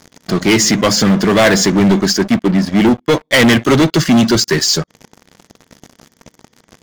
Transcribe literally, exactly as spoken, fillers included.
che essi possono trovare seguendo questo tipo di sviluppo è nel prodotto finito stesso.